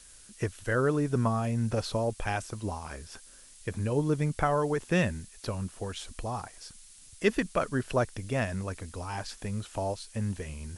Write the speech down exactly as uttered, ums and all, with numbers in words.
If verily the mind thus all passive lies, if no living power within its own force supplies, if it but reflect again like a glass things false and vain,